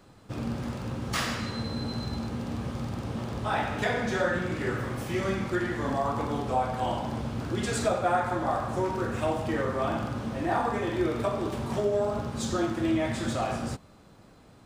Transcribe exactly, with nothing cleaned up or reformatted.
Hi, Kevin Jardine here from feeling pretty remarkable dot com. We just got back from our corporate healthcare run, and now we're going to do a couple of core strengthening exercises.